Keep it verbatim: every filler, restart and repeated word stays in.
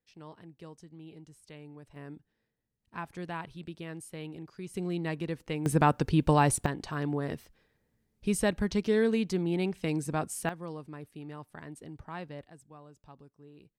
and guilted me into staying with him. After that, he began saying increasingly negative things about the people I spent time with. He said particularly demeaning things about several of my female friends in private as well as publicly.